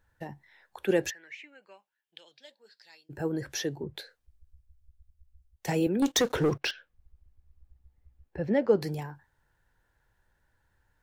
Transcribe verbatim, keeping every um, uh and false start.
które przenosiły go do odległych krain pełnych przygód. Tajemniczy klucz. Pewnego dnia